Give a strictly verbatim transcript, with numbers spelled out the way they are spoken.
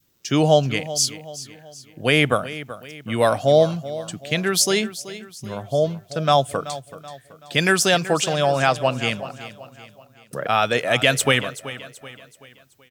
Two home games. Weyburn, you are home to Kindersley. You are home to Melfort. Kindersley, unfortunately, only has one game left. Right. Uh, they against Weyburn.